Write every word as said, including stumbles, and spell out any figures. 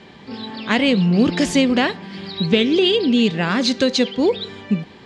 అరే మూర్ఖసేవుడా, వెళ్ళి నీ రాజుతో చెప్పు,